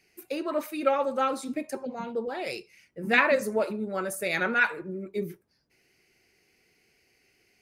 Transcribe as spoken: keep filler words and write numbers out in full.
able to feed all the dogs you picked up along the way. That is what you want to say. And I'm not if